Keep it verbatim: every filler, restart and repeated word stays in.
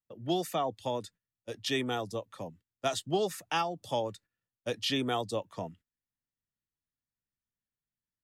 at wolfowlpod at gmail dot com. That's wolfowlpod at gmail dot com.